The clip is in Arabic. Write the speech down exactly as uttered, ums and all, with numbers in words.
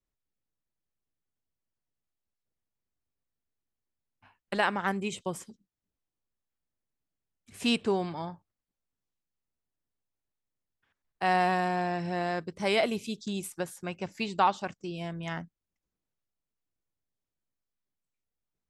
لا ما عنديش بصل. في توم اه. آه بتهيألي في كيس بس ما يكفيش، ده عشر أيام يعني.